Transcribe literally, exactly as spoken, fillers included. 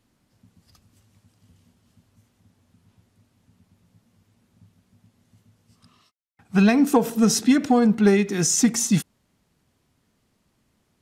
The length of the spear point blade is sixty.